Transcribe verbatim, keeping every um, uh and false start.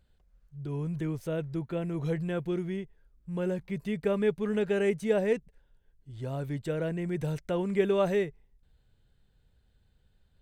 दोन दिवसात दुकान उघडण्यापूर्वी मला किती कामे पूर्ण करायची आहेत, या विचाराने मी धास्तावून गेलो आहे.